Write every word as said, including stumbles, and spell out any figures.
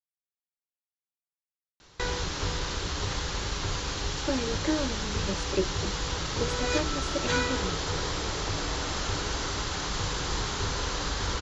Fue educado de manera estricta, destacándose en el deber.